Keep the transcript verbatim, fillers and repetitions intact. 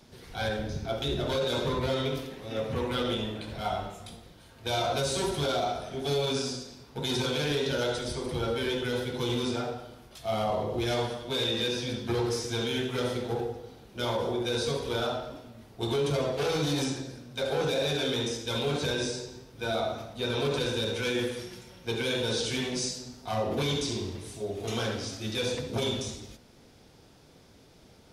And a bit about the programming. Uh, programming. Uh, the the software involves okay, it's a very interactive software, very graphical user. Uh, we have where you just use blocks. They're very graphical. Now with the software, we're going to have all these, the, all the elements, the motors, the yeah, the motors that drive, the drive the strings are waiting for commands. They just wait.